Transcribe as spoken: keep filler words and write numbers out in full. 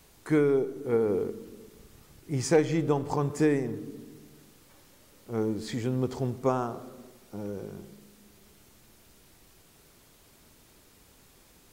qu'il euh, s'agit d'emprunter, euh, si je ne me trompe pas, euh,